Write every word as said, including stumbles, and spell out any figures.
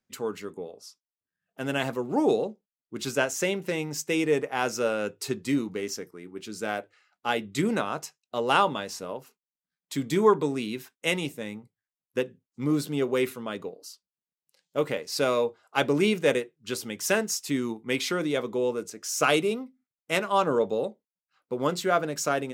towards your goals. And then I have a rule, which is that same thing stated as a to-do, basically, which is that I do not allow myself to do or believe anything that moves me away from my goals. Okay, so I believe that it just makes sense to make sure that you have a goal that's exciting and honorable. But once you have an exciting